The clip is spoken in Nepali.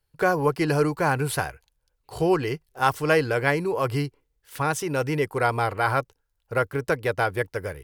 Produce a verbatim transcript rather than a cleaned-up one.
का वकिलहरूका अनुसार खोले आफूलाई लगाइनुअघि फाँसी नदिने कुरामा राहत र कृतज्ञता व्यक्त गरे।